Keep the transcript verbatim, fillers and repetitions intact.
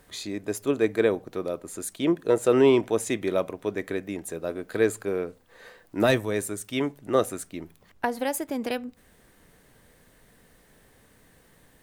și e destul de greu câteodată să schimbi, însă nu e imposibil apropo de credințe. Dacă crezi că n-ai voie să schimbi, nu o să schimbi. Aș vrea să te întreb